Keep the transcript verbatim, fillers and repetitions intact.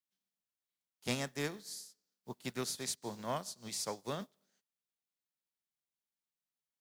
Quem é Deus? O que Deus fez por nós, nos salvando.